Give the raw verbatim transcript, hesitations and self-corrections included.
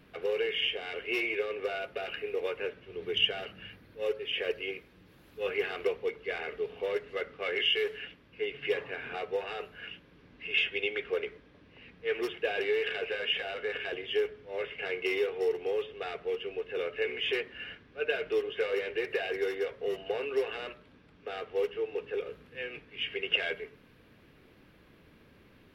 نوار شرقی ایران و برخی نقاط از جنوب شرق باد شدید گاهی همراه با گرد و خاک و کاهش کیفیت هوا هم پیش بینی می‌کنیم. امروز دریای خزر شرق خلیج فارس تنگه هرمز مواج و متلاطم میشه و در دو روز آینده دریای عمان رو هم مواج و متلاطم پیش بینی کردیم.